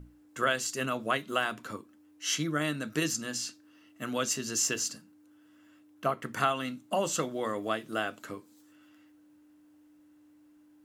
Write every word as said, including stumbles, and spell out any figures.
Dressed in a white lab coat, she ran the business and was his assistant. Doctor Powling also wore a white lab coat.